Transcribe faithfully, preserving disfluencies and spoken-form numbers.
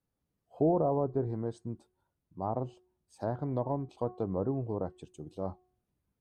Хуур аваа дээр хэмээсэнд марал сайхан ногоон толгойтой морин хуур авчирч өглөө.